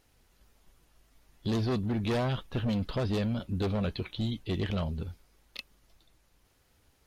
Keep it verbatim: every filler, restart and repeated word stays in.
Les hôtes bulgares terminent troisièmes devant la Turquie et l'Irlande.